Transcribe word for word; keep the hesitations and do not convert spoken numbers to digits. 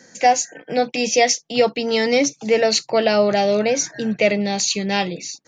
Estas noticias y opiniones de los colaboradores internacionales